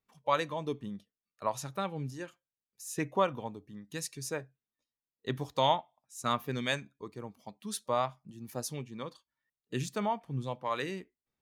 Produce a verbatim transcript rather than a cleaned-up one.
pour parler grand doping. Alors certains vont me dire, c'est quoi le grand doping? Qu'est-ce que c'est? Et pourtant, c'est un phénomène auquel on prend tous part d'une façon ou d'une autre. Et justement, pour nous en parler,